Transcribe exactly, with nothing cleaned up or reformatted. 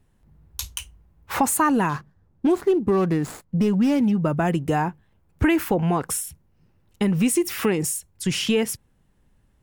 For Salah, Muslim brothers, they wear new Baba Riga, pray for mosques, and visit friends to share